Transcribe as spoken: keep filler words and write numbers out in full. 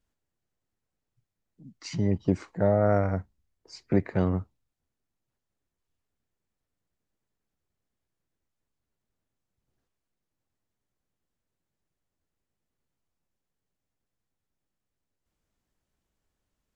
Tinha que ficar explicando.